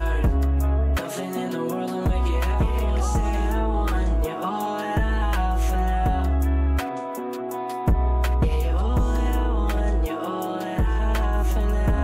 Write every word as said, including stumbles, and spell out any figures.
Nothing in the world will make you happy. I say I want you all that I have for now. Yeah, you're all that I want, you're all that I have for now.